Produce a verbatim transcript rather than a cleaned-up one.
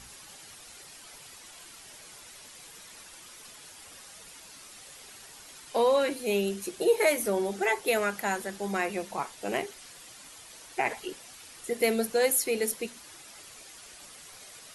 Ô, gente, em resumo, para que uma casa com mais de um quarto, né? Para quê? Se temos dois filhos pequenos.